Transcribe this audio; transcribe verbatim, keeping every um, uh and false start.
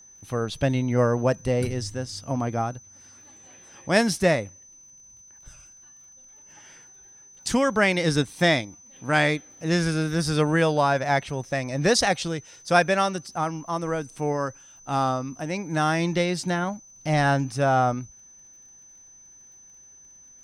for spending your, what day is this? Oh, my God. Wednesday. Tour brain is a thing, right? This is a, this is a real live actual thing. And this actually, so I've been on the on, on the road for, um, I think, nine days now. And um,